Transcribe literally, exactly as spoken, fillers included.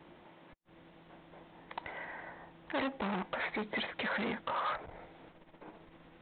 Рыбалка в питерских реках.